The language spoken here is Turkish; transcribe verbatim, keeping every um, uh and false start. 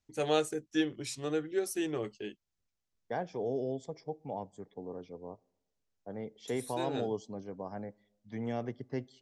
temas ettiğim ışınlanabiliyorsa yine okey. Gerçi o olsa çok mu absürt olur acaba? Hani şey falan mı Düşünsene. olursun acaba? Hani dünyadaki tek